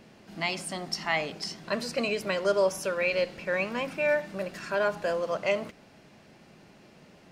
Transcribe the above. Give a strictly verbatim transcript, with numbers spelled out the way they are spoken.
Nice and tight. I'm just going to use my little serrated paring knife here. I'm going to cut off the little end.